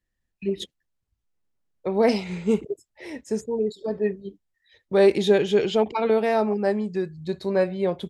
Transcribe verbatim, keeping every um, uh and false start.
Les ch ouais, ce sont les choix de vie. Ouais, je je j'en parlerai à mon ami de de ton avis en tout